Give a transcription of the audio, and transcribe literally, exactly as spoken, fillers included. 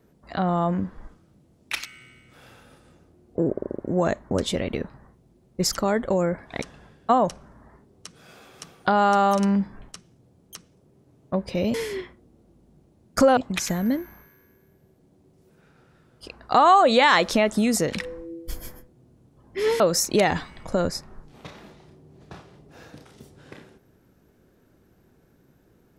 Um... What, what should I do? Discard or... I, oh! Um... Okay. Close. Examine? Oh yeah, I can't use it. Close, yeah, close.